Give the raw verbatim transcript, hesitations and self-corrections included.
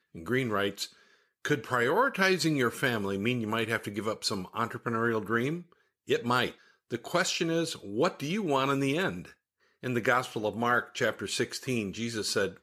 And Green writes, could prioritizing your family mean you might have to give up some entrepreneurial dream? It might. The question is, what do you want in the end? In the Gospel of Mark, chapter sixteen, Jesus said,